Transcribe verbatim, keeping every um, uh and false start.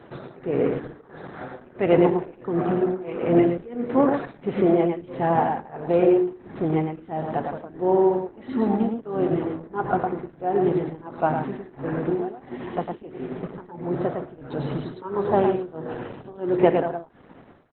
que esperemos que continúe en el tiempo, se señaliza Ardel, se señaliza Tatapualbó, es un hito en el mapa cultural y en el mapa del lugar, así que estamos muy satisfechos y sumamos a eso todo lo que ha trabajado